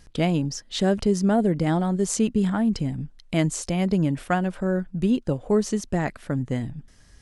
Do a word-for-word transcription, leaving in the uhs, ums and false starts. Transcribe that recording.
James shoved his mother down on the seat behind him and, standing in front of her, beat the horses back from them.